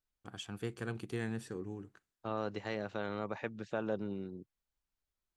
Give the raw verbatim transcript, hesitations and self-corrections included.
عشان فيها كلام كتير انا نفسي اقوله لك. اه دي حقيقة فعلا، انا بحب فعلا